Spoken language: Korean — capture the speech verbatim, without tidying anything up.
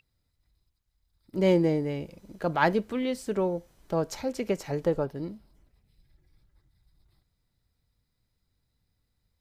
네네네. 그러니까 많이 불릴수록 더 찰지게 잘 되거든.